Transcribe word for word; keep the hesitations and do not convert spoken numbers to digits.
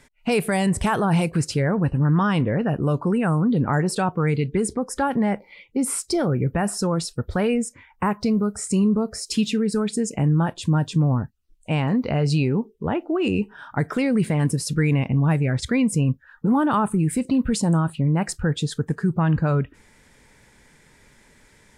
Hey friends, Kat Law Hegquist here with a reminder that locally owned and artist-operated biz books dot net is still your best source for plays, acting books, scene books, teacher resources, and much, much more. And as you, like we, are clearly fans of Sabrina and Y V R Screen Scene, we want to offer you fifteen percent off your next purchase with the coupon code